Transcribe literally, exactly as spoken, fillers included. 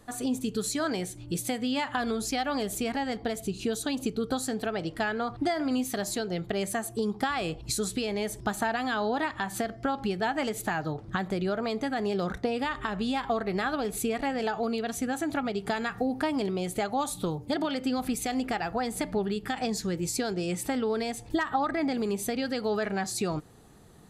Las instituciones este día anunciaron el cierre del prestigioso Instituto Centroamericano de Administración de Empresas, INCAE, y sus bienes pasarán ahora a ser propiedad del Estado. Anteriormente, Daniel Ortega había ordenado el cierre de la Universidad Centroamericana UCA en el mes de agosto. El Boletín Oficial Nicaragüense publica en su edición de este lunes la orden del Ministerio de Gobernación.